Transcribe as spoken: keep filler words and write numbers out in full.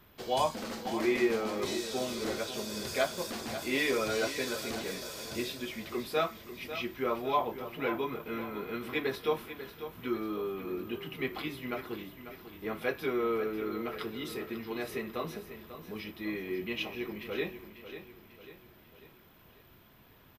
trois, vous pouvez euh, au fond de la version quatre et euh, la fin de la cinquième. Et ainsi de suite. Comme ça, j'ai pu avoir pour tout l'album un, un vrai best-of de, de toutes mes prises du mercredi. Et en fait, euh, le mercredi, ça a été une journée assez intense. Moi, j'étais bien chargé comme il fallait.